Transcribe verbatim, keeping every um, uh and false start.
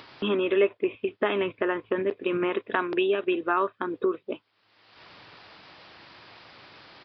ingeniero electricista en la instalación del primer tranvía Bilbao-Santurce.